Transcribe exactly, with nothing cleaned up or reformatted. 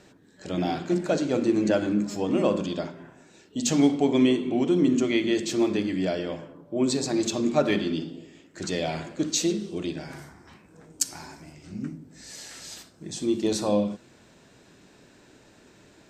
그러나 끝까지 견디는 자는 구원을 얻으리라. 이 천국 복음이 모든 민족에게 증언되기 위하여 온 세상에 전파되리니 그제야 끝이 오리라. 아멘. 예수님께서